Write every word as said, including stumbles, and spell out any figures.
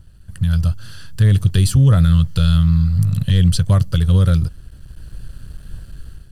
nii-öelda tegelikult ei suurenenud eelmise kvartaliga võrrelda.